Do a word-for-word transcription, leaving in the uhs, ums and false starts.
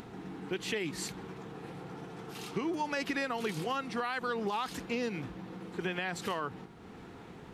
the chase. Who will make it in? Only one driver locked in to the NASCAR